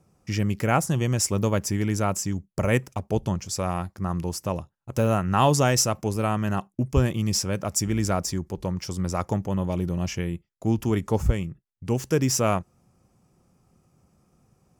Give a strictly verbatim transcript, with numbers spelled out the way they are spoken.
Čiže my krásne vieme sledovať civilizáciu pred a potom, čo sa k nám dostala. A teda naozaj sa pozeráme na úplne iný svet a civilizáciu po tom, čo sme zakomponovali do našej kultúry kofeín. Dovtedy sa